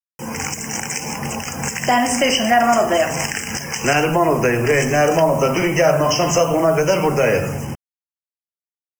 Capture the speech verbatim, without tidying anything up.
Dəniz Station, Nərimanovdayım. Nərimanovdayım, Nərimanovda. Dün gəlin, axşam saat ona qədər buradayım.